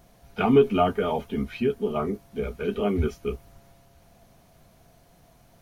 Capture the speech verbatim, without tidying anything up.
Damit lag er auf dem vierten Rang der Weltrangliste.